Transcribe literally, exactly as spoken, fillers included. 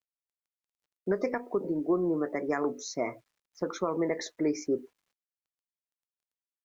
No té cap contingut ni material obscè, sexualment explícit.